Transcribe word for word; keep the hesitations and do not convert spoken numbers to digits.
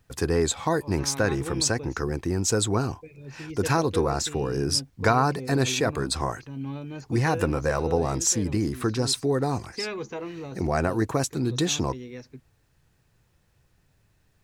Today's heartening study from Second Corinthians as well. The title to ask for is God and a Shepherd's Heart. We have them available on C D for just four dollars. And why not request an additional